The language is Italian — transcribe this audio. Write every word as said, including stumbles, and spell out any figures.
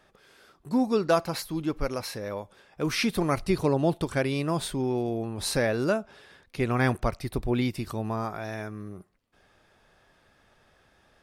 Google Data Studio per la S E O. È uscito un articolo molto carino su S E L, che non è un partito politico, ma è,